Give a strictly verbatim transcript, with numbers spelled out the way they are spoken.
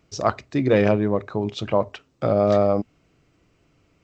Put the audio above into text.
aktig grej hade ju varit coolt såklart. Uh,